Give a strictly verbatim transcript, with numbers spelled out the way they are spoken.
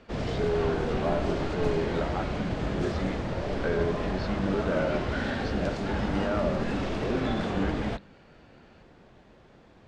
eller retning, vil jeg sige. Det vil sige noget, der sådan er sådan lidt mere